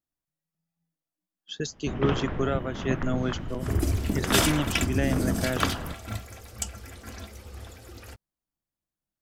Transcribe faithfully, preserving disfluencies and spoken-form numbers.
Wszystkich ludzi kurować jedną łyżką jest jedynie przywilejem lekarzy.